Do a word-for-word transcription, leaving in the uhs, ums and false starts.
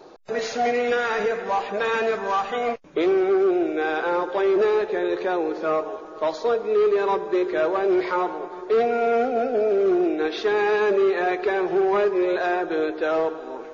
بسم الله الرحمن الرحيم إنا أعطيناك الكوثر فصل لربك وانحر إن شانئك هو الأبتر.